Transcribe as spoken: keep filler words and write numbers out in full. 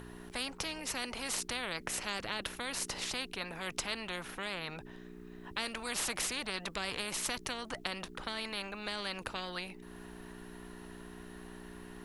Faintings and hysterics had at first shaken her tender frame, and were succeeded by a settled and pining melancholy.